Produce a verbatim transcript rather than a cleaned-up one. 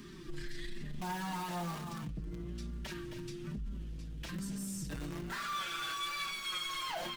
Wow. This is so